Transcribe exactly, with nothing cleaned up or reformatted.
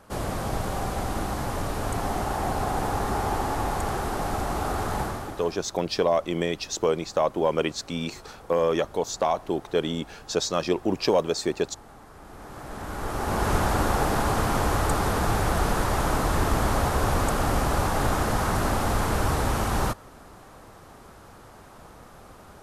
To, že skončila image Spojených států amerických jako státu, který se snažil určovat ve světě.